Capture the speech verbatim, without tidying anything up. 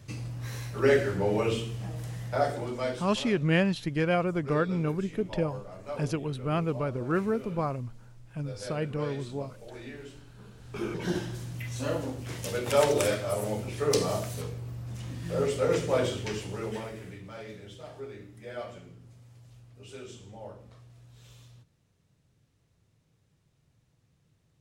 Director, boys. How can we make How she had managed to get out of the garden, nobody could tell, as it was bounded by the river at the bottom, and the side door was locked. Several. I've been told that. I don't know if it's true or not, but there's there's places where some real money can be made. It's not really gouging the citizen market.